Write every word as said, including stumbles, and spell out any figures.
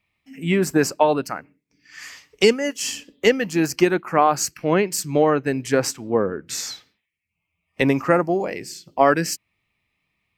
use this all the time. Image, images get across points more than just words in incredible ways. Artists